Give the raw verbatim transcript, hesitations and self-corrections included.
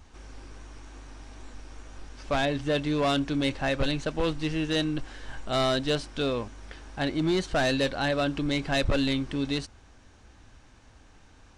files that you want to make hyperlink. Suppose this is an uh, just uh, an image file that I want to make hyperlink to this